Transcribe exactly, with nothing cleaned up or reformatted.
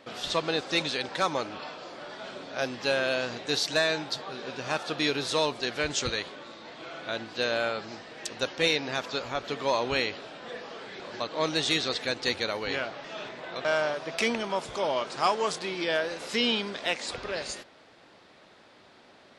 So many things in common, and uh, this land have to be resolved eventually, and um, the pain have to have to go away. But only Jesus can take it away. Yeah. Uh, the kingdom of God. How was the uh, theme expressed?